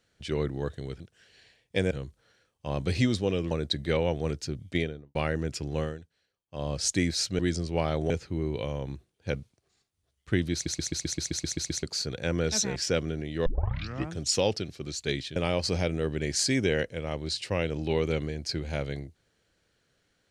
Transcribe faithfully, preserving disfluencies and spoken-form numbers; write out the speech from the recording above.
enjoyed working with him. And then, uh, but he was one of the wanted to go. I wanted to be in an environment to learn. Uh, Steve Smith, reasons why I went, who um, had previously six and M S okay. seven in New York, yeah. consultant for the station. And I also had an Urban A C there, and I was trying to lure them into having